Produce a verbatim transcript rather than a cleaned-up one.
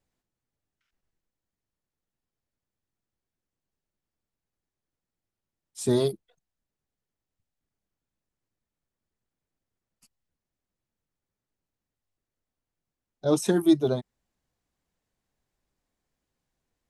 Sim. É o servido, né?